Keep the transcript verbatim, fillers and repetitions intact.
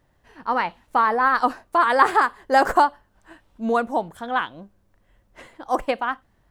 เอาใหม่ฟาร่าฟาร่าแล้วก็ม้วนผมข้างหลังโอเคปะ